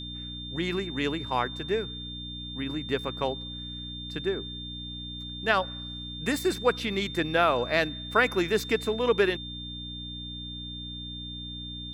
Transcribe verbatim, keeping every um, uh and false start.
Really, really hard to do. Really difficult to do. Now, this is what you need to know, and frankly, this gets a little bit in